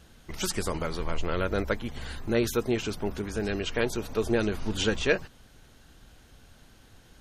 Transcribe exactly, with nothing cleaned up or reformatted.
Wszystkie są bardzo ważne, ale ten taki najistotniejszy z punktu widzenia mieszkańców to zmiany w budżecie.